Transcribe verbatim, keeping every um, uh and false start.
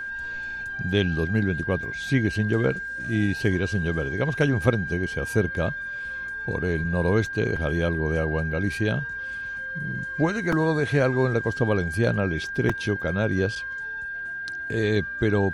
del dos mil veinticuatro. Sigue sin llover y seguirá sin llover. Digamos que hay un frente que se acerca por el noroeste, dejaría algo de agua en Galicia. Puede que luego deje algo en la costa valenciana, el Estrecho, Canarias, eh, pero